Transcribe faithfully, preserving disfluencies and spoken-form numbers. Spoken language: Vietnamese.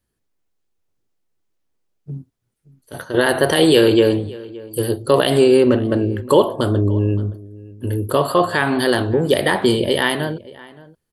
Thật ra ta thấy giờ giờ giờ có vẻ như mình mình code mà mình mình có khó khăn hay là muốn giải đáp gì a i nó